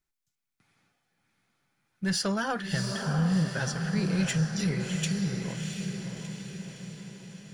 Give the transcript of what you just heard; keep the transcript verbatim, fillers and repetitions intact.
This allowed him to move as a free agent player to New York.